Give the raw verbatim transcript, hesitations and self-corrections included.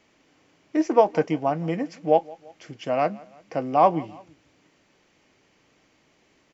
it's about thirty one minutes' walk to Jalan Telawi.